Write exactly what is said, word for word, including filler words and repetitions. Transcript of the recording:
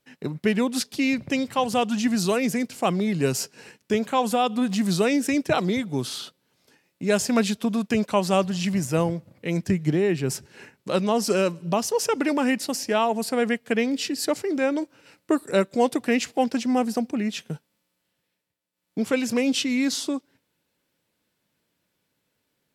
Períodos que têm causado divisões entre famílias, têm causado divisões entre amigos. E, acima de tudo, tem causado divisão entre igrejas. Nós, basta você abrir uma rede social, você vai ver crente se ofendendo por, com outro crente por conta de uma visão política. Infelizmente, isso